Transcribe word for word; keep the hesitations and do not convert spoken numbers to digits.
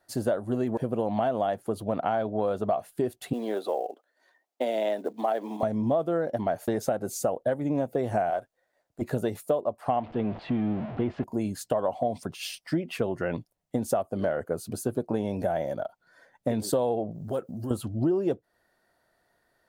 that really were pivotal in my life was when I was about fifteen years old. And my my mother and my they decided to sell everything that they had because they felt a prompting to basically start a home for street children in South America, specifically in Guyana. And so what was really a